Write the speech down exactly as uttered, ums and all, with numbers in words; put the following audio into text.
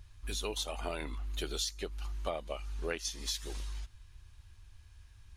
is also home to the Skip Barber Racing School.